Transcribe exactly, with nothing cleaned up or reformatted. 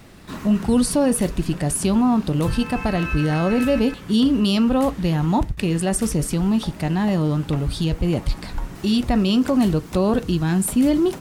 un curso de certificación odontológica para el cuidado del bebé y miembro de A M O P, que es la Asociación Mexicana de Odontología Pediátrica. Y también con el doctor Iván Sidelmic,